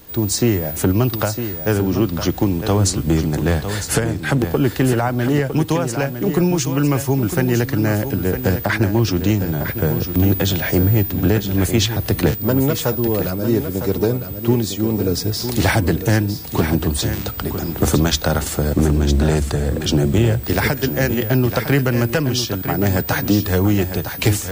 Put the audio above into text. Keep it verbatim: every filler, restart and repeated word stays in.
تونسية في المنطقة، هذا وجود باش يكون متواصل بإذن الله. فنحب نقول لك اللي العملية متواصلة، يمكن مش بالمفهوم الفني، لكن احنا موجودين من أجل حماية بلادنا، ما فيش حتى كلام. من نشهدوا العملية في مقردان تونسيون بالأساس؟ إلى حد الآن كلهم تونسيين تقريبا، ما فماش طرف من بلاد أجنبية إلى حد الآن، لأنه تقريبا ما تمش معناها تحديد هوية كيف